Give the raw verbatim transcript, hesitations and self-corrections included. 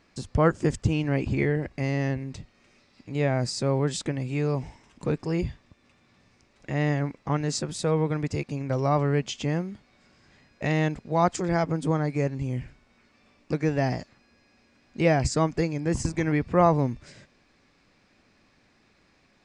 This is part fifteen right here, and yeah, so we're just gonna heal quickly. And on this episode, we're gonna be taking the Lava Ridge Gym, and watch what happens when I get in here. Look at that. Yeah, so I'm thinking this is gonna be a problem.